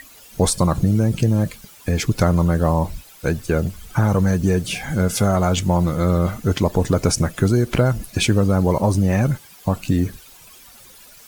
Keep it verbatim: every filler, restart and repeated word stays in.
osztanak mindenkinek, és utána meg a, egy ilyen három egy-egy felállásban öt lapot letesznek középre, és igazából az nyer, aki